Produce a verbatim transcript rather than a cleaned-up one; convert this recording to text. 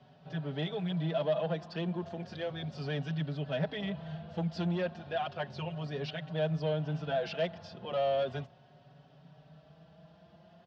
Bewegungen, die aber auch extrem gut funktionieren, um eben zu sehen, sind die Besucher happy, funktioniert eine Attraktion, wo sie erschreckt werden sollen, sind sie da erschreckt oder sind